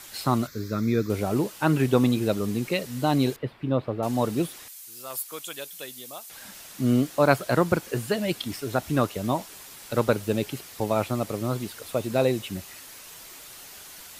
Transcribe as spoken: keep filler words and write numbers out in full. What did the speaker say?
San za Miłego Żalu, Andrzej Dominik za Blondynkę, Daniel Espinosa za Morbius. Zaskoczenia tutaj nie ma. Oraz Robert Zemeckis za Pinokia. No, Robert Zemeckis, poważne naprawdę nazwisko. Słuchajcie, dalej lecimy.